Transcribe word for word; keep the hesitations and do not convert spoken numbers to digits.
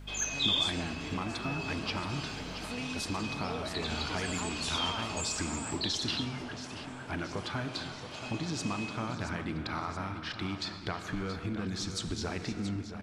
noch ein Mantra, ein Chant, das Mantra der heiligen Tara aus dem Buddhistischen, einer Gottheit. Und dieses Mantra der heiligen Tara steht dafür, Hindernisse zu beseitigen,